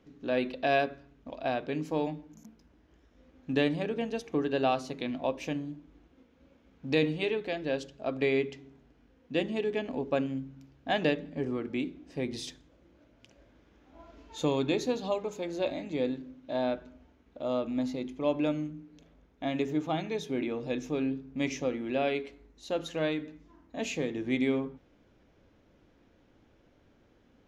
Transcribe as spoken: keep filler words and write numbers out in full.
like app or app info. Then here you can just go to the last second option. Then here you can just update. Then here you can open, and then it would be fixed. So this is how to fix the N G L app uh, message problem. And if you find this video helpful, make sure you like, subscribe and share the video.